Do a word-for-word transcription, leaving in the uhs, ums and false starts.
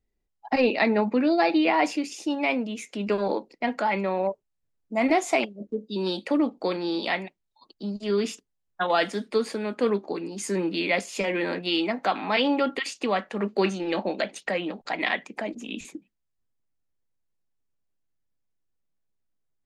はい、あの、ブルガリア出身なんですけど、なんかあの、ななさいの時にトルコにあの移住したのはずっとそのトルコに住んでいらっしゃるので、なんかマインドとしてはトルコ人の方が近いのかなって感じですね。